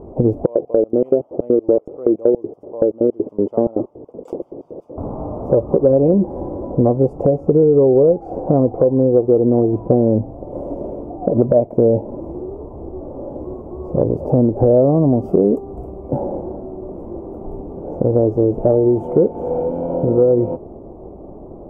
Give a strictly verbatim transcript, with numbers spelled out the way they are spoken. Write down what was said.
I just buy it by the metre. I think it was like three dollars for five metres from China. So I've put that in, and I've just tested it, it all works. The only problem is I've got a noisy fan at the back there. So I'll just turn the power on and we'll see. So there's those L E D strips. They're very